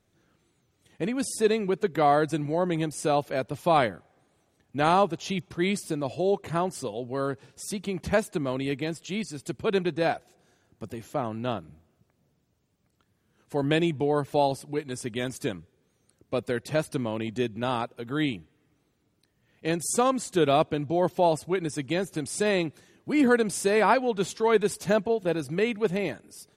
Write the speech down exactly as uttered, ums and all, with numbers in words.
And he was sitting with the guards and warming himself at the fire. Now the chief priests and the whole council were seeking testimony against Jesus to put him to death, but they found none. For many bore false witness against him, but their testimony did not agree. And some stood up and bore false witness against him, saying, "We heard him say, 'I will destroy this temple that is made with hands,